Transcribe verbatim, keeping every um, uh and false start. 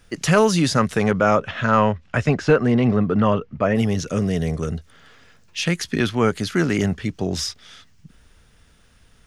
It tells you something about how, I think certainly in England, but not by any means only in England, Shakespeare's work is really in people's